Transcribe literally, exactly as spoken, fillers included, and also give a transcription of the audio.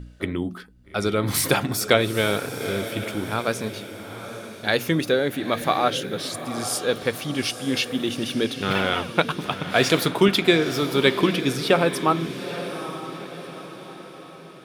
genug. Also da muss da muss gar nicht mehr, äh, viel tun. Ja, weiß nicht. Ja, ich fühle mich da irgendwie immer verarscht. Das, dieses äh, perfide Spiel spiele ich nicht mit. Ja, ja. Aber ich glaube, so kultige, so, so der kultige Sicherheitsmann,